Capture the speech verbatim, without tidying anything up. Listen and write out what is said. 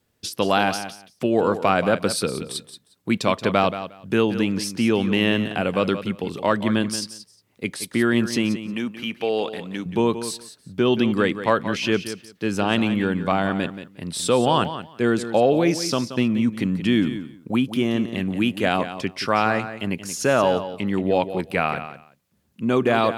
the last four or five episodes, we talked about building steel men out of other people's arguments, experiencing new people and new books, building great partnerships, designing your environment, and so on. There is always something you can do week in and week out to try and excel in your walk with God. No doubt,